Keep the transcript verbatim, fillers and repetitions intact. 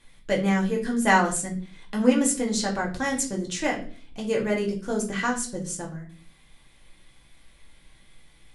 But now here comes Allison, and we must finish up our plans for the trip and get ready to close the house for the summer.